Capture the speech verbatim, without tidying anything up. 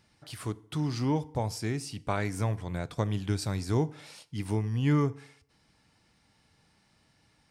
qu'il faut toujours penser, si par exemple on est à trois mille deux cents I S O, il vaut mieux